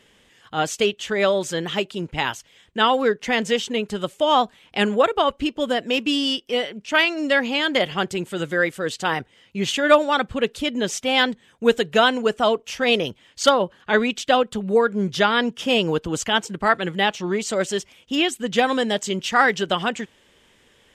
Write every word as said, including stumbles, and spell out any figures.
uh, state trails and hiking paths. Now we're transitioning to the fall. And what about people that may be uh, trying their hand at hunting for the very first time? You sure don't want to put a kid in a stand with a gun without training. So I reached out to Warden John King with the Wisconsin Department of Natural Resources. He is the gentleman that's in charge of the hunter